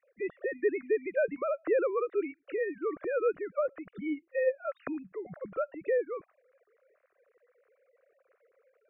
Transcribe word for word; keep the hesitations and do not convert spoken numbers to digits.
estendere indennità di malattia ai lavoratori in chiesa. Fino ad oggi infatti chi è assunto con contratti chiesa